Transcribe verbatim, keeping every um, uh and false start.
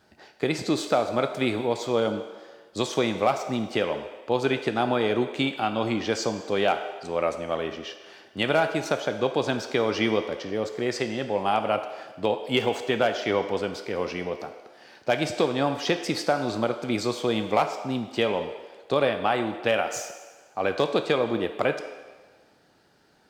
Kristus vstal z mŕtvych vo svojom, so svojím vlastným telom. Pozrite na moje ruky a nohy, že som to ja, zdôrazňoval Ježiš. Nevrátil sa však do pozemského života, čiže jeho skriesenie nebol návrat do jeho vtedajšieho pozemského života. Takisto v ňom všetci vstanú z mŕtvych so svojím vlastným telom, ktoré majú teraz. Ale toto telo bude pred,